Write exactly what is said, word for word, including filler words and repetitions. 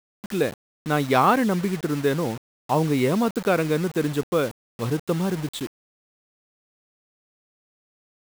நான் யார நம்பிக்கிட்டு இருந்தேனோ அவங்க ஏமாத்துக்காரங்கன்னு தெரிஞ்சப்ப வருத்தமா இருந்துச்சு.